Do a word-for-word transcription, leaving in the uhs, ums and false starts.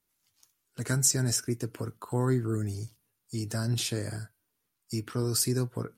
La canción escrita por Cory Rooney y Dan Shea y producido por